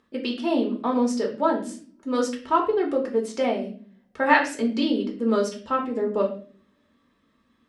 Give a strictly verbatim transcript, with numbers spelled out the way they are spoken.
It became, almost at once, the most popular book of its day, perhaps indeed the most popular book